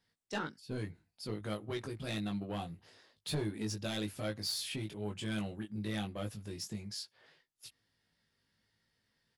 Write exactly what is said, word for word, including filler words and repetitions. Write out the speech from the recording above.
Done. So, so we've got weekly plan number one. Two is a daily focus sheet or journal written down, both of these things.